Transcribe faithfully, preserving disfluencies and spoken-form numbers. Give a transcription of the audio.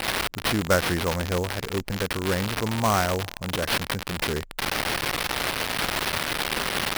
The two batteries on the hill had opened at a range of a mile on Jackson's infantry.